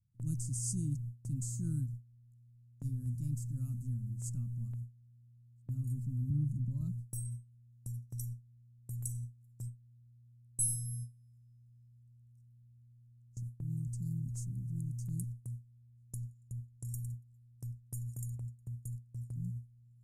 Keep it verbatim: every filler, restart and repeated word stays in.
lets you see to ensure that you're against your object or your stop block. Now we can remove the block. Check one more time, make sure we're really tight.